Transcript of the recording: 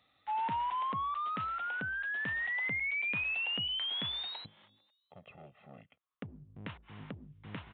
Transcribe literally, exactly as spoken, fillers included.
Control freak.